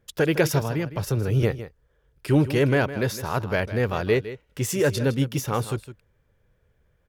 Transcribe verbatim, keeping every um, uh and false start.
طریقہ سواریاں پسند نہیں ہیں کیونکہ میں اپنے ساتھ بیٹھنے والے کسی اجنبی کی سانسوں